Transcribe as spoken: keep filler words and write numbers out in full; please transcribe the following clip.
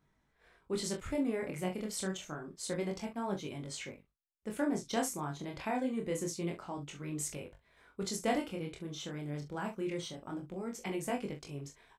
which is a premier executive search firm serving the technology industry. The firm has just launched an entirely new business unit called Dreamscape, which is dedicated to ensuring there is Black leadership on the boards and executive teams